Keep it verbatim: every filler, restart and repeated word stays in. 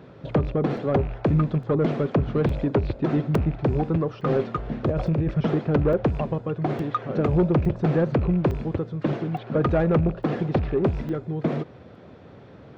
Ich war zwei bis drei Minuten vor der Streit von Trash steht, dass ich dir definitiv den roten aufschneid. R C D versteht kein Rap, Abarbeitung und Fähigkeit. Der Hund und Kicks in der Sekunde, Rotationsgeschwindigkeit. Bei deiner Mucke krieg ich Krebs, Diagnose.